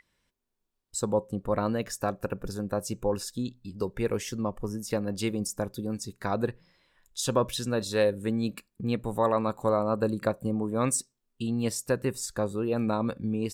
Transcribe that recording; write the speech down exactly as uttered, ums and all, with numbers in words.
Sobotni poranek, start reprezentacji Polski i dopiero siódma pozycja na dziewięć startujących kadr. Trzeba przyznać, że wynik nie powala na kolana, delikatnie mówiąc, i niestety wskazuje nam miejsce